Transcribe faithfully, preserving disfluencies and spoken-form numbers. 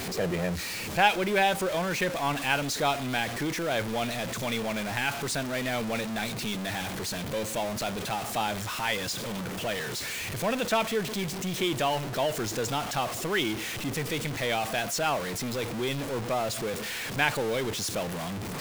It's gotta be him. Pat, what do you have for ownership on Adam Scott and Matt Kuchar? I have one at twenty-one point five percent right now and one at nineteen point five percent. Both fall inside the top five highest owned players. If one of the top tier D K golfers does not top three, do you think they can pay off that salary? It seems like win or bust with McIlroy, which is spelled wrong,